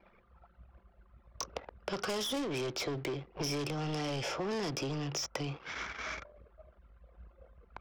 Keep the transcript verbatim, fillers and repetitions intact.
Покажи в ютубе зеленый айфон одиннадцатый.